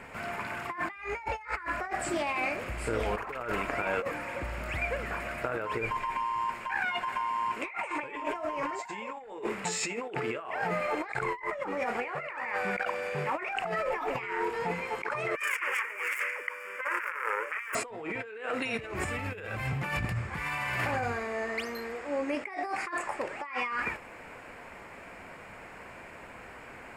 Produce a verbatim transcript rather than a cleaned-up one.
爸爸那边好多钱。对，我就要离开了。大家聊天。奇诺奇诺比奥。不要不要不要不要！我连不要不要！送我月亮力量之月。呃，我没看到他的口袋呀。